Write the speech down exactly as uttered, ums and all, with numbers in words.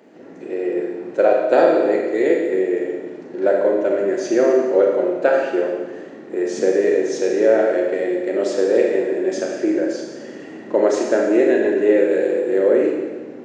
eh, tratar de que eh, la contaminación o el contagio eh, sería, sería eh, que, que no se dé en, en esas filas. Como así también en el día de, de hoy